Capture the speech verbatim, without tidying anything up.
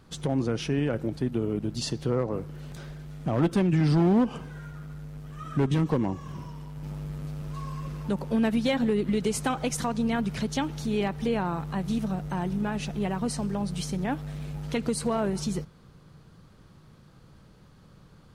Stand Zaché à compter de, de dix-sept heures. Alors le thème du jour, le bien commun. Donc on a vu hier le, le destin extraordinaire du chrétien qui est appelé à, à vivre à l'image et à la ressemblance du Seigneur, quel que soit euh, si